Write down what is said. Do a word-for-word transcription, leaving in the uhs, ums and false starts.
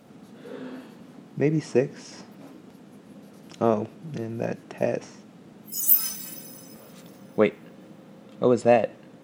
Maybe six. Oh, and that test. Wait, what was that?